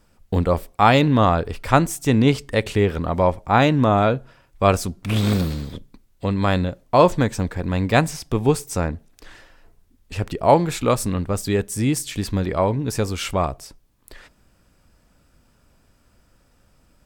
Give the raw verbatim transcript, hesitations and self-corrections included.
Und auf einmal, ich kann es dir nicht erklären, aber auf einmal war das so und meine Aufmerksamkeit, mein ganzes Bewusstsein, ich habe die Augen geschlossen und was du jetzt siehst, schließ mal die Augen, ist ja so schwarz.